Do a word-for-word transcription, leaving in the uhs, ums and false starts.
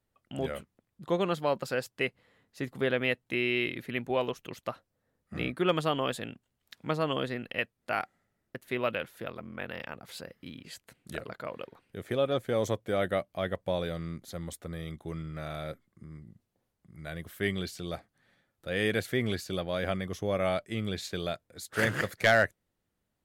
Mutta kokonaisvaltaisesti, sitten kun vielä miettii Philin puolustusta, hmm. niin kyllä mä sanoisin, mä sanoisin että, että Philadelphialle menee N F C East tällä Joo. kaudella. Joo, Philadelphia osoitti aika, aika paljon semmoista niin kuin, äh, näin niin kuin Finglishillä, tai ei edes Finglishillä, vaan ihan niin kuin suoraan Englishillä strength of character.